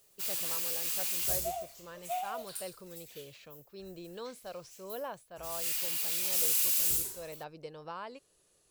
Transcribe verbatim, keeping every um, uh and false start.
Che avevamo lanciato un paio di settimane fa, Motel Communication, quindi non sarò sola, sarò in compagnia del co-conduttore Davide Novali